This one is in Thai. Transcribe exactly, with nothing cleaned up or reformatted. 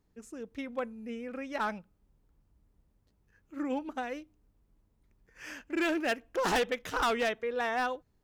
หนังสือพิมพ์วันนี้หรือยังรู้ไหมเรื่องนั้นกลายเป็นข่าวใหญ่ไปแล้ว